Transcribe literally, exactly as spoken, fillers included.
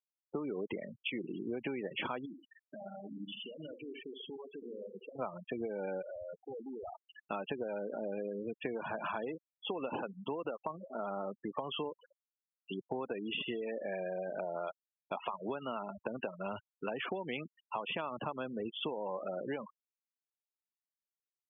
都有点距离，都有点差异。呃，以前呢，就是说这个香港这个呃过路啊，啊这个呃这个还还做了很多的方呃，比方说底波的一些呃呃访问啊等等呢，来说明好像他们没做呃任何